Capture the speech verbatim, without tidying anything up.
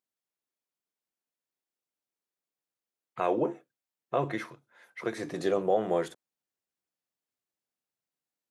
Ah ouais? Ah OK, je crois je croyais que c'était Jaylen Brown moi, je